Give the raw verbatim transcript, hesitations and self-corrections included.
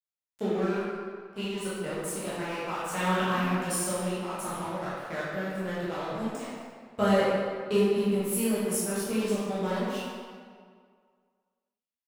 For pages of notes to get my thoughts down. I have just so many thoughts on all of our characters and their development. But if you can see, like, this first page is a whole bunch.